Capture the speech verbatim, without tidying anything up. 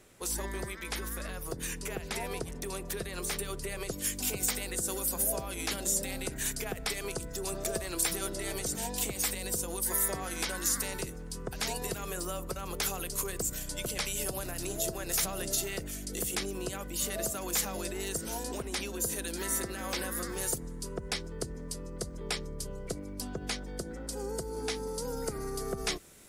Was hoping we'd be good forever. God damn it, you're doing good and I'm still damaged. Can't stand it, so if I fall, you'd understand it. God damn it, you're doing good and I'm still damaged. Can't stand it, so if I fall, you'd understand it. I think that I'm in love, but I'ma call it quits. You can't be here when I need you, when it's all legit. If you need me, I'll be here, that's always how it is. Wanting you is hit or miss, and I'll never miss.